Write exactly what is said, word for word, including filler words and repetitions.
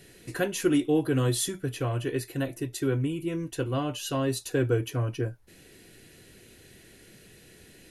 The sequentially organized supercharger is connected to a medium to large-sized turbocharger.